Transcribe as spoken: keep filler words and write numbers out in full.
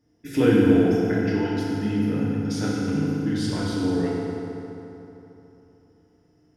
It flows north and joins the Neva in the settlement of Ussai Salora.